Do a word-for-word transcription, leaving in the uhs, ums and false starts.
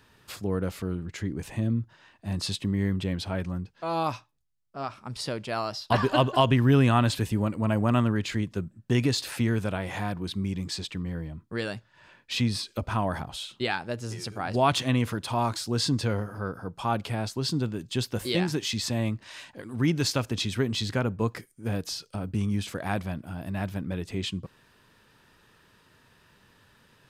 Florida for a retreat with him and Sister Miriam James Heidland. Oh, oh I'm so jealous. I'll be, I'll, I'll be really honest with you. When, when I went on the retreat, the biggest fear that I had was meeting Sister Miriam. Really? She's a powerhouse. Yeah, that doesn't surprise me. Watch any of her talks, listen to her her, her podcast, listen to the just the things yeah. that she's saying, read the stuff that she's written. She's got a book that's uh, being used for Advent, uh, an Advent meditation book.